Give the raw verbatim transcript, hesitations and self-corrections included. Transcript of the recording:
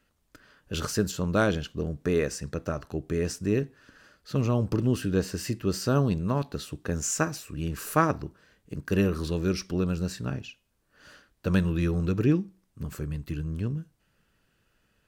As recentes sondagens que dão o P S empatado com o P S D são já um prenúncio dessa situação e nota-se o cansaço e enfado em querer resolver os problemas nacionais. Também no dia um de abril, não foi mentira nenhuma,